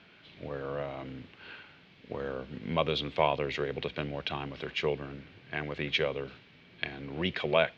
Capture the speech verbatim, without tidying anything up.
where um, where mothers and fathers are able to spend more time with their children and with each other and recollect